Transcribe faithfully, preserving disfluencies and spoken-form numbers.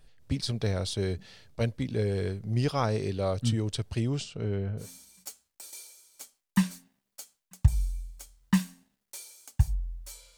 bil som deres øh, brintbil øh, Mirai eller Toyota Prius. Øh.